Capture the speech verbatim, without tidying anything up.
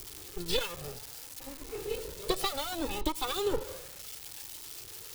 Diabo! Tô falando, tô falando!